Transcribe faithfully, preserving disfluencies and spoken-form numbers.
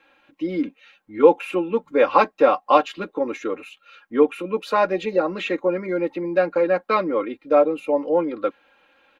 değil, yoksulluk ve hatta açlık konuşuyoruz. Yoksulluk sadece yanlış ekonomi yönetiminden kaynaklanmıyor. İktidarın son on yılda